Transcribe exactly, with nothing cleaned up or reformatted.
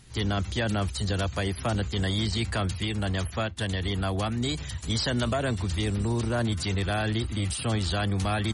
tena ampiana fitsinjaram-pahefana tena izy ka miverina ny amin'ny faritra ny arena ao aminy isan'ny nambarany gouvernoura ny generaly Livson izany omaly